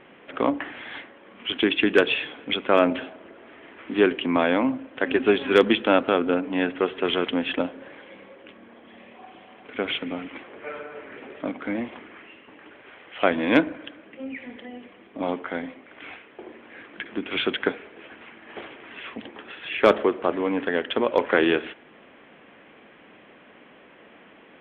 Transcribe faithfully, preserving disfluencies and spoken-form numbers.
Rzeczywiście widać, że talent wielki mają. Takie coś zrobić to naprawdę nie jest prosta rzecz, myślę. Proszę bardzo. Okej. Okay. Fajnie, nie? Okej. Okay. Gdyby troszeczkę światło odpadło nie tak jak trzeba. Okej, okay, jest.